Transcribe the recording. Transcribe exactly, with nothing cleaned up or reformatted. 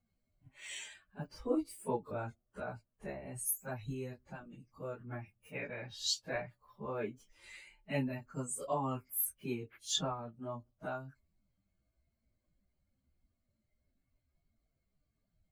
Hát hogy fogadtad te ezt a hírt, amikor megkerestek, hogy ennek az arckép csarnoknak